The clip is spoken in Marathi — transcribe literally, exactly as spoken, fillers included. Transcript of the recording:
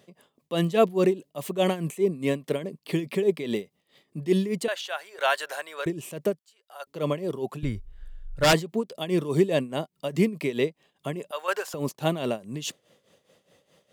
पंजाबवरील अफगाणांचे नियंत्रण खिळखिळे केले. दिल्लीच्या शाही राजधानीवरील सततची आक्रमणे रोखली. राजपूत आणि रोहिल्यांना अधीन केले आणि अवध संस्थानाला निष